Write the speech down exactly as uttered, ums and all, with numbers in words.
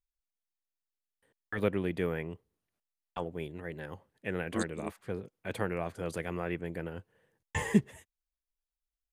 We're literally doing Halloween right now, and then I turned it off because I turned it off because I was like, I'm not even gonna.